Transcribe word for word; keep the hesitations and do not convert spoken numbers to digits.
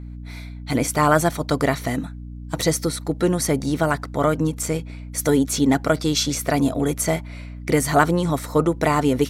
Henny stála za fotografem a přes tu skupinu se dívala k porodnici, stojící na protější straně ulice, kde z hlavního vchodu právě vycházela